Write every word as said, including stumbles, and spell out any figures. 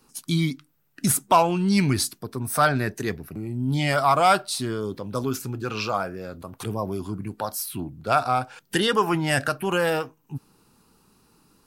и исполнимость потенциальное требование. Не орать, там, долой самодержавие, там, кровавую губню под суд, да, а требование, которое